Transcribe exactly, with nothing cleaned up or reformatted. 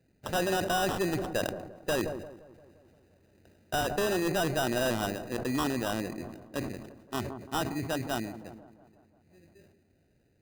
أخذ المكتب طيب أعطونا مثال ثاني غير هذا ما ندري هذا هات مثال ثاني